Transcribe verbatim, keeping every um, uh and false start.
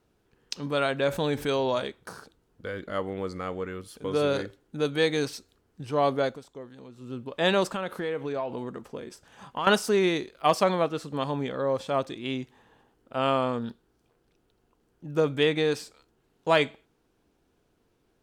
But I definitely feel like that album was not what it was supposed the, to be. The biggest drawback with Scorpion was, was and it was kind of creatively all over the place. Honestly, I was talking about this with my homie Earl. Shout out to E. Um, the biggest, like,